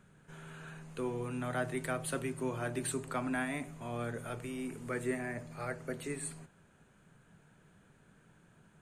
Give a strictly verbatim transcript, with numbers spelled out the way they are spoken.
तो नवरात्रि का आप सभी को हार्दिक शुभकामनाएं। और अभी बजे हैं आठ पच्चीस